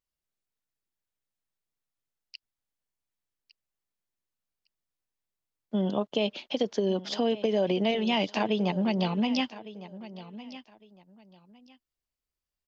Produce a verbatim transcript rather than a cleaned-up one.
Ừm, ô kê. Thế từ từ Ừm, ô thôi kê. bây giờ đến Thế đây thôi từ nha, để tao thôi đi bây giờ nhắn vào thôi nhóm đến đây đây nhá. tao đi nhắn vào nhóm đây nhá.